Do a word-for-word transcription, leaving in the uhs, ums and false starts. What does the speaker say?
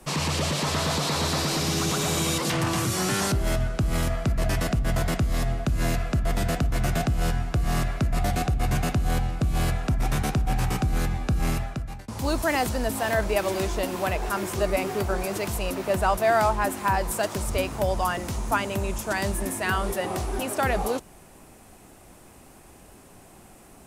Blueprint has been the center of the evolution when it comes to the Vancouver music scene because Alvaro has had such a stakehold on finding new trends and sounds, and he started Blueprint